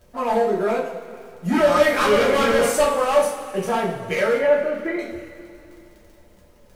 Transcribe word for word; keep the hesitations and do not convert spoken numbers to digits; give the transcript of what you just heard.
I'm going to hold a grudge. You don't think I'm going to go somewhere else and try and bury it at their feet?